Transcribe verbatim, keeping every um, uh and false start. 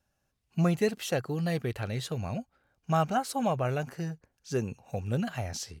मैदेर फिसाखौ नायबाय थानाय समाव माब्ला समा बारलांखो जों हमनोनो हायासै।